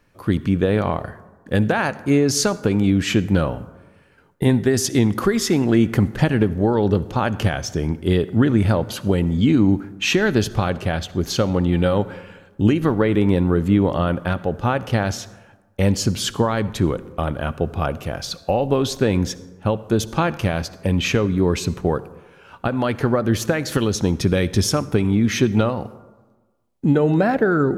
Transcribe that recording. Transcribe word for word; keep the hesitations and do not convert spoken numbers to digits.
creepy they are. And that is something you should know. In this increasingly competitive world of podcasting, it really helps when you share this podcast with someone you know, leave a rating and review on Apple Podcasts, and subscribe to it on Apple Podcasts. All those things help this podcast and show your support. I'm Mike Carruthers. Thanks for listening today to Something You Should Know. No matter